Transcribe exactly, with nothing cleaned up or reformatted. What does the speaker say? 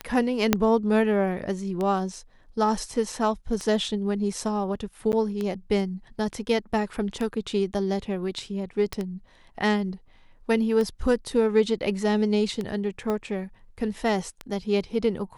cunning and bold murderer as he was, lost his self-possession when he saw what a fool he had been not to get back from Chokichi the letter which he had written, and, when he was put to a rigid examination under torture, confessed that he had hidden